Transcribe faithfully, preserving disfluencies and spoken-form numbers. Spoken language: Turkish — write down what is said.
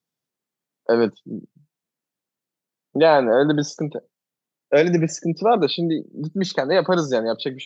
Evet. Yani öyle bir sıkıntı öyle de bir sıkıntı var da şimdi gitmişken de yaparız yani yapacak bir